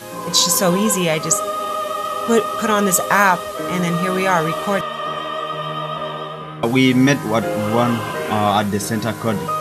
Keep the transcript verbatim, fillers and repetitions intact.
It's just so easy. I just put put on this app, and then here we are, record. We met what one uh, at the center called